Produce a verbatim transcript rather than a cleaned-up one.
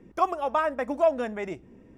ก็มึงเอาบ้านไปกูก็เอาเงินไปดิ